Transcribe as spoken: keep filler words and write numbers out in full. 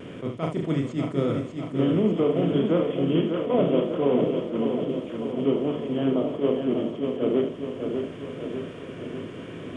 parti politique. Nous avons déjà signé trois accords politiques. Nous devons signer un accord politique avec